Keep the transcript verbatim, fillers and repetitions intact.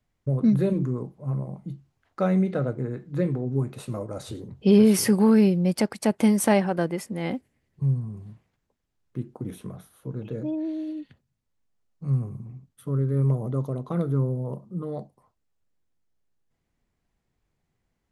もううん。全部、あの、一回見ただけで全部覚えてしまうらしいんでええ、すよ。すごい。めちゃくちゃ天才肌ですね。うん、びっくりします。それで、ええ。うん、それでまあ、だから彼女の